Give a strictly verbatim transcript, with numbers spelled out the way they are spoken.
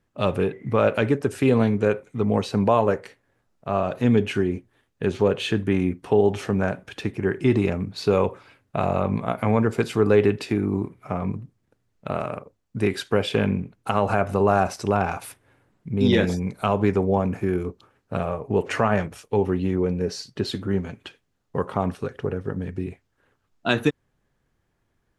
of it, but I get the feeling that the more symbolic uh, imagery is what should be pulled from that particular idiom. So um, I, I wonder if it's related to um, uh, the expression, I'll have the last laugh, Yes. meaning I'll be the one who uh, will triumph over you in this disagreement or conflict, whatever it may be. I think